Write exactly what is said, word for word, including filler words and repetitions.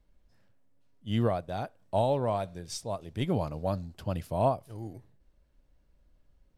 You ride that. I'll ride the slightly bigger one, a one twenty-five. Ooh.